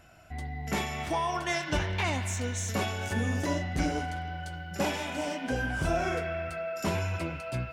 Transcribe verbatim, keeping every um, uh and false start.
Wanting the answers through the good, bad, and the hurt.